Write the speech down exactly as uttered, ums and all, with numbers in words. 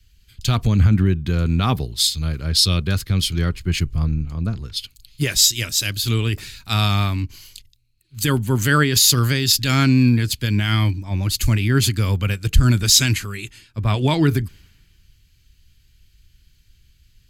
top one hundred uh, novels, and I, I saw Death Comes from the Archbishop on, on that list. Yes, yes, absolutely. Um, there were various surveys done. It's been now almost twenty years ago, but at the turn of the century, about what were the